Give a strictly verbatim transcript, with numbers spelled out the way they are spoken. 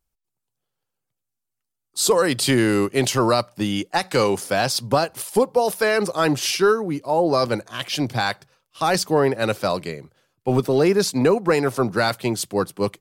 Sorry to interrupt the Echo Fest, but football fans, I'm sure we all love an action-packed, high-scoring N F L game. But with the latest no-brainer from DraftKings Sportsbook,